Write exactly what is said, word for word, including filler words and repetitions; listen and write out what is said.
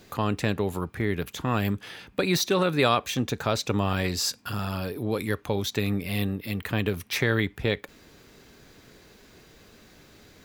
content over a period of time, but you still have the option to customize uh, what you're posting and, and kind of cherry pick